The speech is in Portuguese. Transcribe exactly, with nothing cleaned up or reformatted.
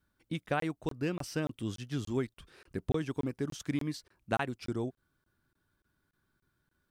e Caio Kodama Santos, de dezoito. Depois de cometer os crimes, Dário tirou